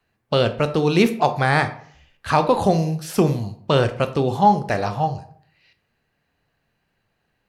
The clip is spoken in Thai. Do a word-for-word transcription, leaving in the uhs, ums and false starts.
เปิดประตูลิฟต์ออกมาเขาก็คงสุ่มเปิดประตูห้องแต่ละห้อง